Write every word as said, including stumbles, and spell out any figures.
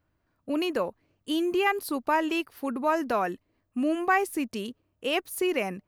ᱩᱱᱤ ᱫᱚ Indian super league football ᱫᱚᱞ ᱢᱩᱢᱵᱟᱭ ᱥᱤᱴᱤ ᱮᱯᱷ ᱥᱤ ᱨᱮᱱ